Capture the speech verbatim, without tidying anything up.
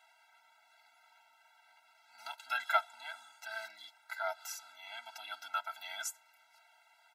No, delikatnie, delikatnie, bo to jodyna pewnie jest.